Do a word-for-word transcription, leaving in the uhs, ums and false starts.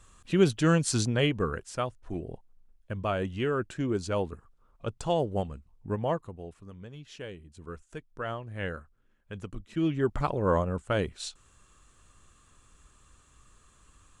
She was Durance's neighbor at Southpool, and by a year or two his elder, a tall woman, remarkable for the many shades of her thick brown hair and the peculiar pallor on her face.